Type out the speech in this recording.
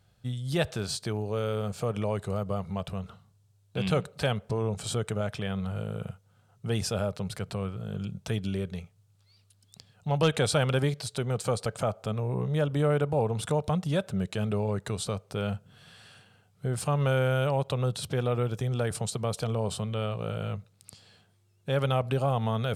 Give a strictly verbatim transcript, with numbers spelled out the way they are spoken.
Jättestor fördel A I K här i början på matchen. Det är ett mm. högt tempo och de försöker verkligen visa här att de ska ta tidig ledning. Man brukar säga att det är viktigt mot första kvarten och Mjällby gör ju det bra. De skapar inte jättemycket ändå A I K så att eh, vi är framme arton minuter spelade ett inlägg från Sebastian Larsson där eh, även Abdirahman